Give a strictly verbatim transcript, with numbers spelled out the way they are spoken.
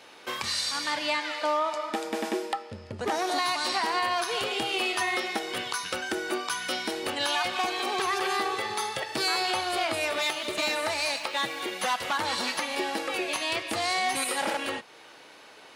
Marianto betelak kawinan ngelamun urung cewek-cewekan bapak ini ngerem